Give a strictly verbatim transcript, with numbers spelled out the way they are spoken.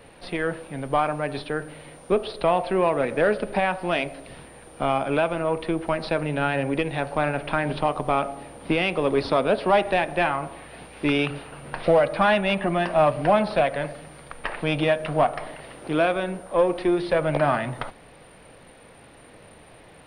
here in the bottom register. Whoops, it's all through already. There's the path length, uh, eleven oh two point seven nine, and we didn't have quite enough time to talk about the angle that we saw. Let's write that down. The, for a time increment of one second, we get to what? eleven oh two seven nine.